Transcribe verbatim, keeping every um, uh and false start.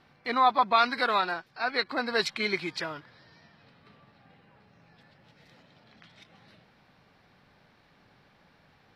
इनू आपां बंद करवाना। आ वेखो इहदे विच की लिखीचा हुण